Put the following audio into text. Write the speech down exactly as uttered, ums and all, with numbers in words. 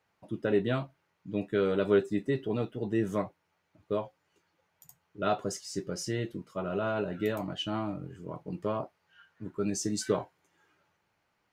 tout allait bien. Donc euh, la volatilité tournait autour des vingt. D'accord? Là, après ce qui s'est passé, tout le tralala, la guerre, machin, je vous raconte pas, vous connaissez l'histoire.